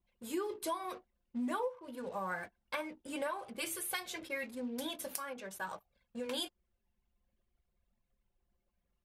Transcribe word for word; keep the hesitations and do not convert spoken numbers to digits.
You don't know who you are. And, you know, this ascension period, you need to find yourself. You need